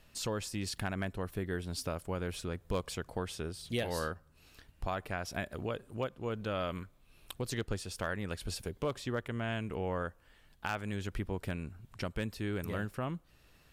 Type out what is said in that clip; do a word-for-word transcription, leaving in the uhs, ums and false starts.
source these kind of mentor figures and stuff, whether it's like books or courses yes. or podcasts, I, what what would um, what's a good place to start? Any like specific books you recommend or avenues where people can jump into and yeah. learn from?